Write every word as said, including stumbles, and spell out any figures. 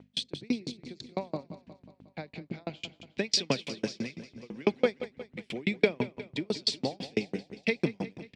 to be is because God had compassion. Thanks so much for listening. But real quick, before you go, do us a small favor. Take a moment